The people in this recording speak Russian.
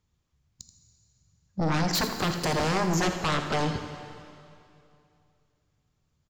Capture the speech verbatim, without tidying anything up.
Мальчик повторяет за папой.